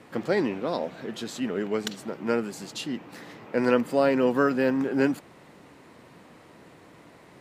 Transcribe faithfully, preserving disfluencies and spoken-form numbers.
complaining at all. It just, you know, it wasn't, it's not, none of this is cheap. And then I'm flying over, then, and then